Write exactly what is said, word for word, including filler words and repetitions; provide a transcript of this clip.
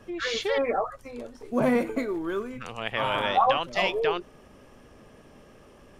You shit. I wanna see, I wanna see. Wait, really? No, wait, wait, wait. Don't take, don't.